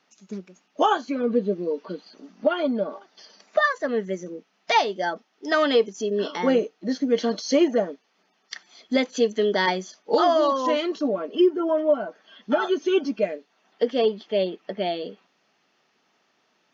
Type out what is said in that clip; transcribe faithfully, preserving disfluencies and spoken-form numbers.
Whilst you're invisible, because why not? Whilst I'm invisible. There you go. No one able to see me. And wait, this could be a chance to save them. Let's save them, guys. Or oh. walk straight into one. Either one works. Now oh. you see it again. Okay, okay, okay.